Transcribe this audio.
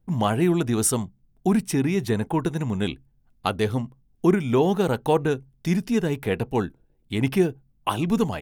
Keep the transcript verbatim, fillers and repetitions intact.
മഴയുള്ള ദിവസം ഒരു ചെറിയ ജനക്കൂട്ടത്തിന് മുന്നിൽ അദ്ദേഹം ഒരു ലോക റെക്കോർഡ് തിരുത്തിയതായി കേട്ടപ്പോൾ എനിക്ക് അത്ഭുതമായി.